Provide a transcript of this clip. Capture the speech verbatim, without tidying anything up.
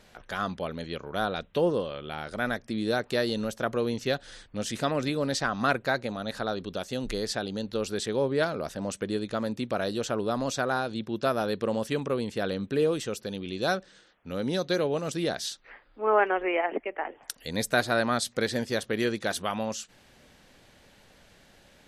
al campo, al medio rural, a toda la gran actividad que hay en nuestra provincia, nos fijamos, digo, en esa marca que maneja la Diputación, que es Alimentos de Segovia. Lo hacemos periódicamente y para ello saludamos a la diputada de Promoción Provincial, Empleo y Sostenibilidad, Noemí Otero. Buenos días. Muy buenos días, ¿qué tal? En estas, además, presencias periódicas vamos